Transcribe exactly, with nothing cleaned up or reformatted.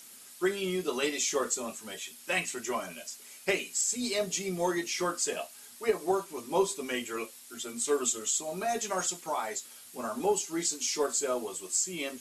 bringing you the latest short sale information. Thanks for joining us. Hey, C M G Mortgage Short Sale. We have worked with most of the major lenders and servicers, so imagine our surprise when our most recent short sale was with C M G.